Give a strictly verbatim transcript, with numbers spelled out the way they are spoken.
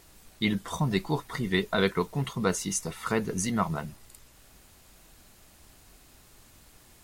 Il prend des cours privés avec le contrebassiste Fred Zimmermann.